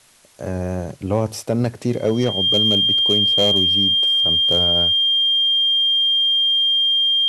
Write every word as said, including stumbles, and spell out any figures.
آه، اللي هو هتستنى كتير قوي عقبال ما البيتكوين سعره يزيد، فانت